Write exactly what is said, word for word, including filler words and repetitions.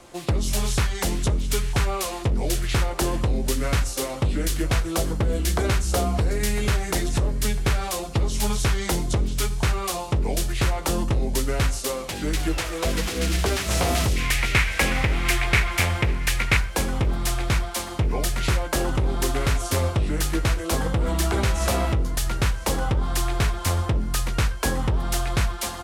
Just wanna see you touch the ground. Don't be shy, girl, go bonanza. Shake your body like a belly dancer. Hey ladies, drop it down. Just wanna see you touch the ground. Don't be shy, girl, go bonanza. Shake your body like a belly dancer. Don't be shy, girl, go bonanza. Shake your body like a belly dancer.